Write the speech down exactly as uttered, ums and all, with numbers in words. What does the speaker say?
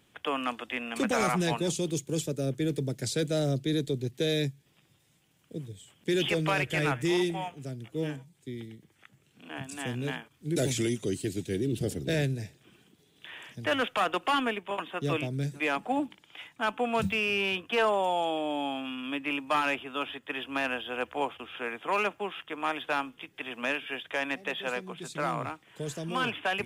τον από την μεταγραφή. Και ο Παναθηναϊκός όντως πρόσφατα πήρε τον Μπακασέτα, πήρε τον Τετέ. Όντως. Πήρε είχε τον Καϊντή, δανεικό. Ναι. Τη... ναι, ναι, ναι. Λοιπόν. Εντάξει, λογικό, είχε έρθει το τερίμ, θα έφερνε. Ε, ναι. Τέλος πάντων, πάμε λοιπόν στα του Ολυμπιακού. Να πούμε ότι και ο Μεντιλιμπάρ έχει δώσει τρεις μέρες ρεπό στους ερυθρόλευκους και μάλιστα τι τρεις μέρες ουσιαστικά είναι τέσσερα με είκοσι τέσσερα ώρα. Μάλιστα λοιπόν.